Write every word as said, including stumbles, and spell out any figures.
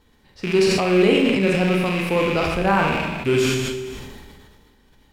zit dus alleen in het hebben van die voorbedachte raden. Dus